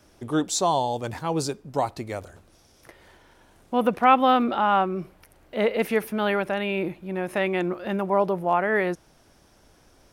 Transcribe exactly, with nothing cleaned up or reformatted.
the group solve, and how is it brought together? Well, the problem, um, if you're familiar with any you know thing in, in the world of water, is